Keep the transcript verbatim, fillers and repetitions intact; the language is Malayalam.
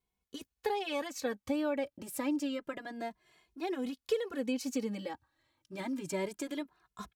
ഇത്രയേറെ ശ്രദ്ധയോടെ ഡിസൈൻ ചെയ്യപ്പെടുമെന്ന് ഞാൻ ഒരിക്കലും പ്രതീക്ഷിച്ചിരുന്നില്ല. ഞാൻ വിചാരിച്ചതിലും